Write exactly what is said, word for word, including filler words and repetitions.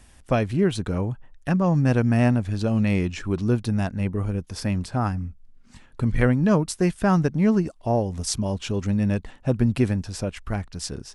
Five years ago, Emo met a man of his own age who had lived in that neighborhood at the same time. Comparing notes, they found that nearly all the small children in it had been given to such practices,